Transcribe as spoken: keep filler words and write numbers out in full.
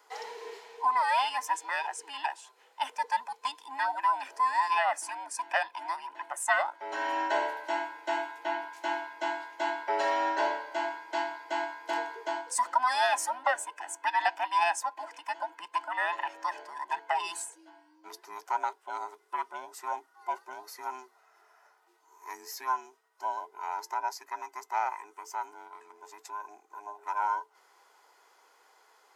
Uno de ellos es Madras Village. Este hotel boutique inauguró un estudio de grabación musical en noviembre pasado. Sus comodidades son básicas, pero la calidad de su acústica compite con la del resto de estudios del país. El estudio está más para preproducción, postproducción, edición, todo. Hasta básicamente está empezando, lo hemos hecho, hemos grabado